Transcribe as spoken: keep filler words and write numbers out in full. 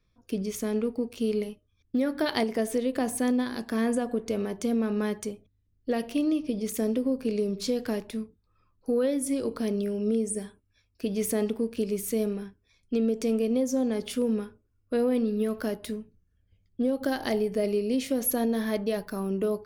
kijisanduku kile. Nyoka alikasirika sana, akaanza kutematema mate, lakini kijisanduku kilimcheka tu. Huwezi ukaniumiza, kijisanduku kilisema. Nimetengenezwa na chuma, wewe ni nyoka tu. Nyoka alidhalilishwa sana hadi akaondoka.